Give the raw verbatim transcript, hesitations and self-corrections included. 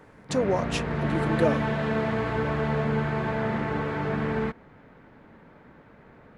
to watch, and you can go.